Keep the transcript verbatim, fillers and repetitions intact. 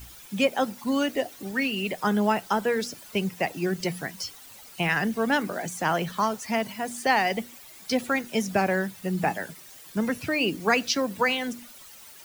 Get a good read on why others think that you're different. And remember, as Sally Hogshead has said, different is better than better. Number three, write your brand's